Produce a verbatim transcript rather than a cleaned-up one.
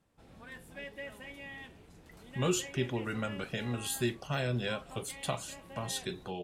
Most people remember him as the pioneer of tough basketball.